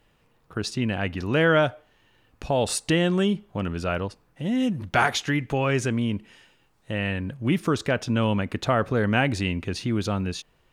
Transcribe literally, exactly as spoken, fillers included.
Christina Aguilera, Paul Stanley, one of his idols, and Backstreet Boys. I mean, and we first got to know him at Guitar Player magazine because he was on this